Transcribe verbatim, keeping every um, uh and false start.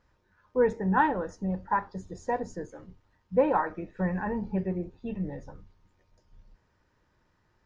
Whereas the nihilists may have practiced asceticism, they argued for an uninhibited hedonism.